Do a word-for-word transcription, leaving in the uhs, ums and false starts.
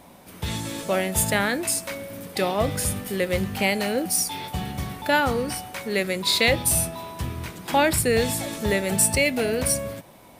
For instance, dogs live in kennels, cows live in sheds, horses live in stables,